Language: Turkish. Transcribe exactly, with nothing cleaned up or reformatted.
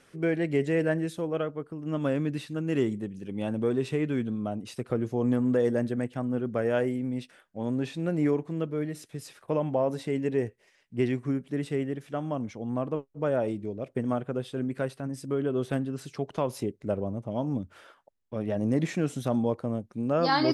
Böyle gece eğlencesi olarak bakıldığında Miami dışında nereye gidebilirim? Yani böyle şey duydum ben. İşte Kaliforniya'nın da eğlence mekanları bayağı iyiymiş. Onun dışında New York'un da böyle spesifik olan bazı şeyleri, gece kulüpleri şeyleri falan varmış. Onlar da bayağı iyi diyorlar. Benim arkadaşlarım birkaç tanesi böyle Los Angeles'ı çok tavsiye ettiler bana, tamam mı? Yani ne düşünüyorsun sen bu hakan hakkında? Yani